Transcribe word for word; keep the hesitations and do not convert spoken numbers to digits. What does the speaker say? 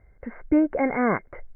to speak and act